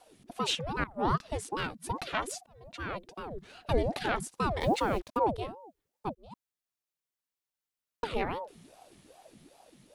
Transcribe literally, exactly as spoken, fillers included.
The fisherman unrolled his nets and cast them and dragged them, and then cast them and dragged them again. The heron